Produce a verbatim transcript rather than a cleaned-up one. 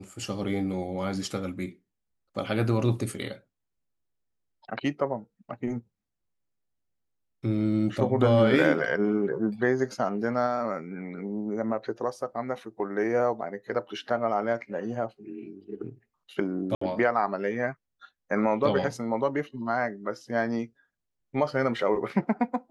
في شهرين وعايز يشتغل بيه. فالحاجات دي برضه بتفرق يعني. اكيد طبعا اكيد. أمم، طب شغل ايه ال- البيزكس عندنا لما بتترسخ عندك في الكلية وبعد كده بتشتغل عليها تلاقيها في ال- في طبعا. البيئة العملية. الموضوع طبعا. بيحس الموضوع بيفرق معاك، بس يعني في مصر هنا مش قوي.